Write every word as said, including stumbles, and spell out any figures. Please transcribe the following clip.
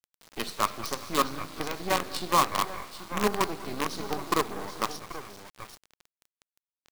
Esta acusación quedaría archivada luego de que no se comprobó otra